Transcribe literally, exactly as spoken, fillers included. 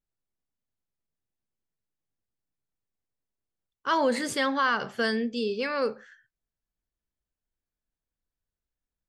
啊，我是先画粉底，因为